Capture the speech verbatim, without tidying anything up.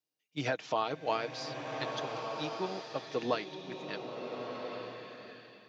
He had five wives and took an eagle of delight with him.